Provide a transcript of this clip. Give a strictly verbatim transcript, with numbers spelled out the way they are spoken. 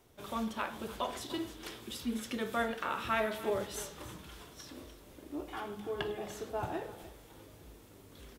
Contact with oxygen, which means it's going to burn at a higher force. So, and pour the rest of that out.